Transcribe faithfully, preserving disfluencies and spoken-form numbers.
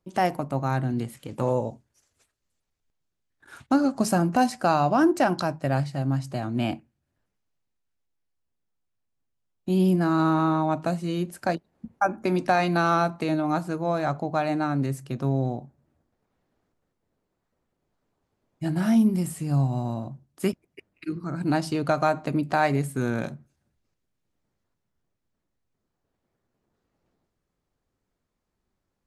みたいことがあるんですけど、若子さん、確かワンちゃん飼ってらっしゃいましたよね。いいなぁ。私、いつか飼ってみたいなぁっていうのがすごい憧れなんですけど、いや、ないんですよ。ぜひ、お話伺ってみたいです。